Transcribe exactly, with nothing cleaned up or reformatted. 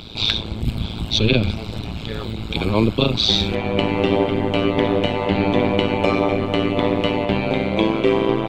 So yeah, get on the bus.